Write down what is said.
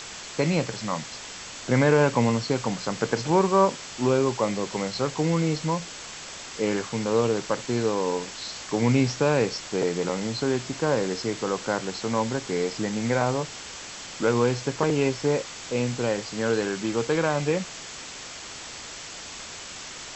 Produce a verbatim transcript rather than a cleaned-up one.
tenía tres nombres. Primero era conocido como San Petersburgo, luego cuando comenzó el comunismo, el fundador del Partido Comunista este, de la Unión Soviética eh, decide colocarle su nombre, que es Leningrado. Luego este fallece, entra el señor del bigote grande,